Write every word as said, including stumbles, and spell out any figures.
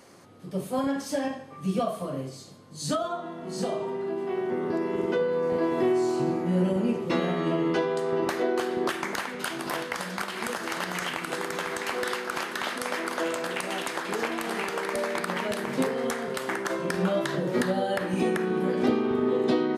που το φώναξα δυο φορές. Ζω, ζω. Σημερώνει πάλι.